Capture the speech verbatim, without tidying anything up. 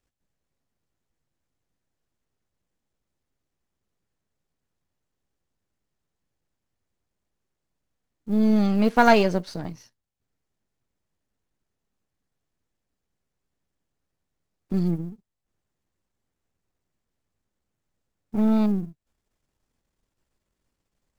Hum, me fala aí as opções. Uhum. Hum,